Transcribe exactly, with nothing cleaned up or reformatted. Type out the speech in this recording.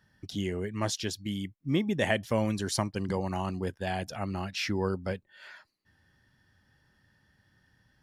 Thank you. It must just be maybe the headphones or something going on with that. I'm not sure, but